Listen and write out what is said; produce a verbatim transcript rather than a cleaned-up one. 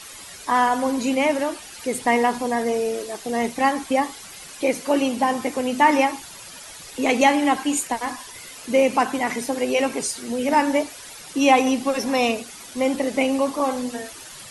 a Montenegro, que está en la zona de, la zona de Francia, que es colindante con Italia, y allí había una pista de patinaje sobre hielo que es muy grande, y ahí pues me, me entretengo con,